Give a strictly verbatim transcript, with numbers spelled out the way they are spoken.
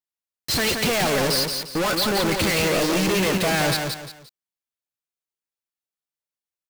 Saint Callus once more became a leading and fast